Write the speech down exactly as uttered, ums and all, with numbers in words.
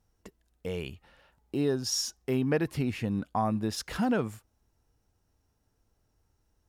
A is a meditation on this kind of